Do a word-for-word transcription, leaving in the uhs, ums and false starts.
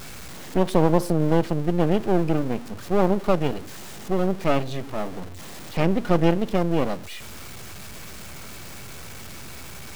Yoksa babasının lafını dinlemeyip öldürülmek mi? Bu onun kaderi. Bu onun tercihi pardon. Kendi kaderini kendi yaratmış.